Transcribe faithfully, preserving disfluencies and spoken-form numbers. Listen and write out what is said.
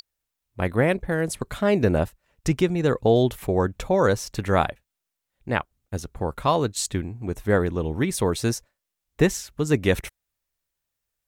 My grandparents were kind enough to give me their old Ford Taurus to drive. Now, as a poor college student with very little resources, this was a gift.